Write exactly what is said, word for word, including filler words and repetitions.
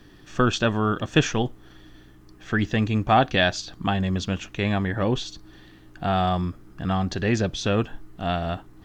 first ever official Free Thinking podcast. My name is Mitchell King. I'm your host. Um, and on today's episode, uh,